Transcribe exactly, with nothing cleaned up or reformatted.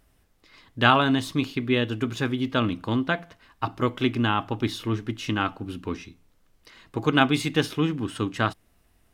Dále nesmí chybět dobře viditelný kontakt a proklik na popis služby či nákup zboží. Pokud nabízíte službu součást